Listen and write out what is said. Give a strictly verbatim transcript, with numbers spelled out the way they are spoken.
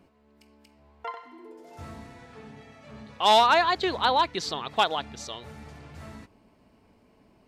Oh, I, I do, I like this song. I quite like this song.